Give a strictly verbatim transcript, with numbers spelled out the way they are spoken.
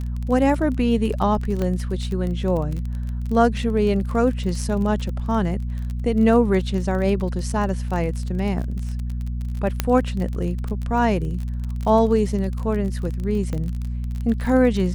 Whatever be the opulence which you enjoy, luxury encroaches so much upon it that no riches are able to satisfy its demands. But fortunately, propriety, always in accordance with reason, encourages